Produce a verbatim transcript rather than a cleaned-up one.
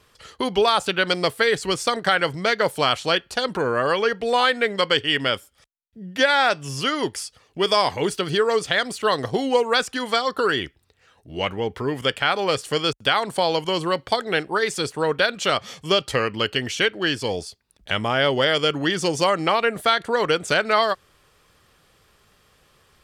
who blasted him in the face with some kind of mega flashlight, temporarily blinding the behemoth. Gadzooks! With a host of heroes hamstrung, who will rescue Valkyrie? What will prove the catalyst for this downfall of those repugnant racist rodentia, the turd-licking shit weasels? Am I aware that weasels are not in fact rodents and are